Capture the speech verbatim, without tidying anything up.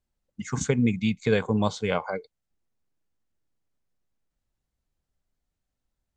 نشوف فيلم جديد كده يكون مصري او حاجه.